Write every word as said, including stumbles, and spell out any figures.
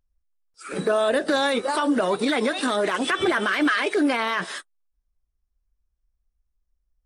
Trời đất ơi, phong độ chỉ là nhất thời, đẳng cấp mới là mãi mãi cơ ngà.